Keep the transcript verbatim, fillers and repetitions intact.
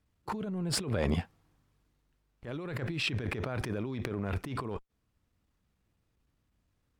curano in Slovenia. E allora capisci perché parti da lui per un articolo